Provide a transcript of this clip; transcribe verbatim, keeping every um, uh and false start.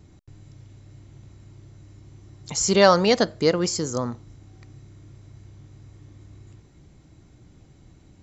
сериал метод первый сезон